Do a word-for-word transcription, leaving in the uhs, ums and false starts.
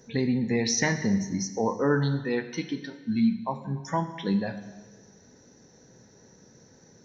pleading their sentences or earning their ticket of leave often promptly left